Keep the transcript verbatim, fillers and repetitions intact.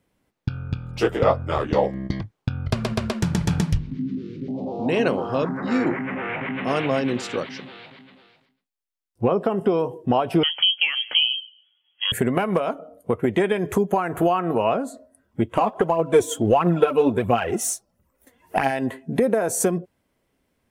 Check it out now, y'all. NanoHub U, online instruction. Welcome to module. If you remember, what we did in two point one was we talked about this one-level device and did a simple